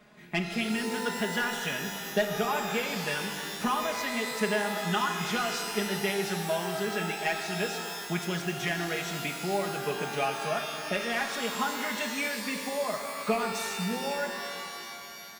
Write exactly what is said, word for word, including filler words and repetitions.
and came into the possession that God gave them, promising it to them not just in the days of Moses and the Exodus, which was the generation before the book of Joshua, but actually hundreds of years before, God swore